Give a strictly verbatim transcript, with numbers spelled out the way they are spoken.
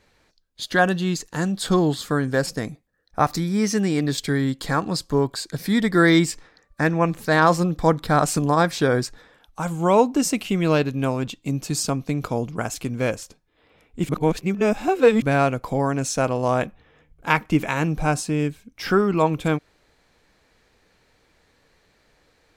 Strategies and tools for investing. After years in the industry, countless books, a few degrees, and one thousand podcasts and live shows, I've rolled this accumulated knowledge into something called Rask Invest. If you've heard about a core and a satellite, active and passive, true long-term